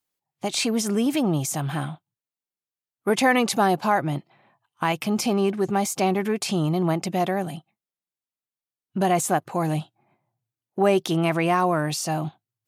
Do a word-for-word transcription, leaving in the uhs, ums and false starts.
that she was leaving me somehow. Returning to my apartment, I continued with my standard routine and went to bed early. But I slept poorly, waking every hour or so,